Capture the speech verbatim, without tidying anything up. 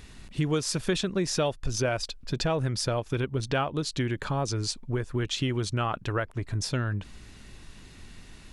He was sufficiently self-possessed to tell himself that it was doubtless due to causes with which he was not directly concerned.